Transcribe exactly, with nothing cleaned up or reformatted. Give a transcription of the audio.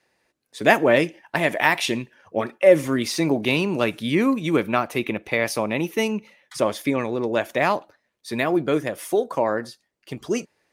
So that way, I have action on every single game like you. You have not taken a pass on anything, so I was feeling a little left out. So now we both have full cards, complete